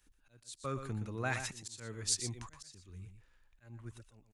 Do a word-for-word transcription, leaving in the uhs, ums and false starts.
had spoken the Latin service impressively and with